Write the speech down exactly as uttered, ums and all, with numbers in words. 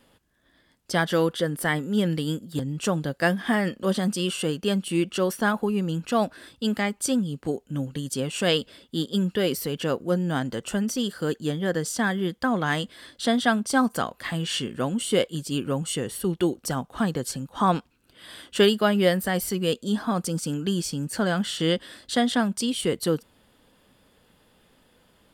加州正在面临严重的干旱，洛杉矶水电局周三呼吁民众应该进一步努力节水，以应对随着温暖的春季和炎热的夏日到来，山上较早开始融雪以及融雪速度较快的情况。水利官员在四月一号进行例行测量时，山上积雪就